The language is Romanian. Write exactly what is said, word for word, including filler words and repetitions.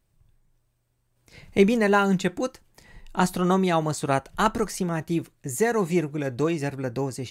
Ei bine, la început, astronomii au măsurat aproximativ zero virgulă doi - zero virgulă douăzeci